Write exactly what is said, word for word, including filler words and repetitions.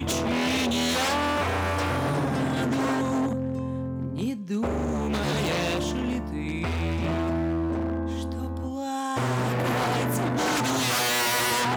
Не думаешь ли ты, что плакать буду я